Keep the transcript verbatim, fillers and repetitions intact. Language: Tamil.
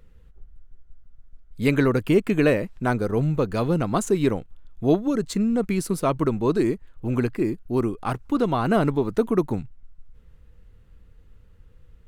எங்களோட கேக்குகள நாங்க ரொம்ப கவனமா செய்யுறோம், ஒவ்வொரு சின்ன பீசும் சாப்பிடும்போது உங்களுக்கு ஒரு அற்புதமான அனுபவத்த குடுக்கும்.